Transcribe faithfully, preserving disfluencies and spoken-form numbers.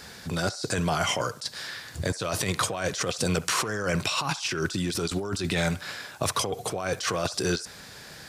in my heart. And so I think quiet trust and the prayer and posture, to use those words again, of quiet trust is